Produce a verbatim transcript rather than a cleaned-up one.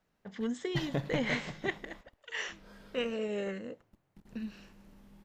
Pusiste. Eh,